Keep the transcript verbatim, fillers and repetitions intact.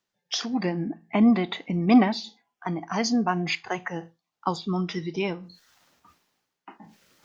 Zudem endet in Minas eine Eisenbahnstrecke aus Montevideo.